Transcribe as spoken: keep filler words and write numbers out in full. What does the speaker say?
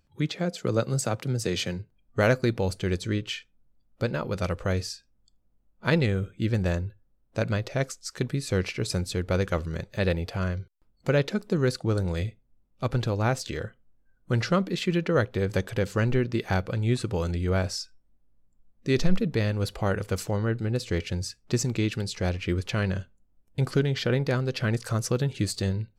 WeChat's relentless optimization radically bolstered its reach, but not without a price. I knew, even then, that my texts could be searched or censored by the government at any time. But I took the risk willingly, up until last year, when Trump issued a directive that could have rendered the app unusable in the U S. The attempted ban was part of the former administration's disengagement strategy with China, including shutting down the Chinese consulate in Houston